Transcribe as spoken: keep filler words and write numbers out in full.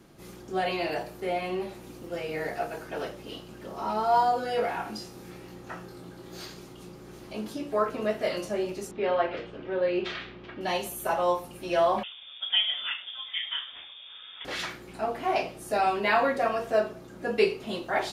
letting it a thin layer of acrylic paint. Go all the way around. And keep working with it until you just feel like it's a really nice, subtle feel. Okay, so now we're done with the, the big paintbrush.